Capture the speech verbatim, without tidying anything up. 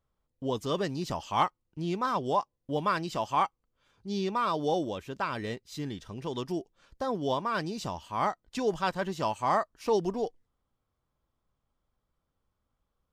我责问你小孩，你骂我，我骂你小孩。你骂我，我是大人，心里承受得住，但我骂你小孩，就怕他是小孩，受不住。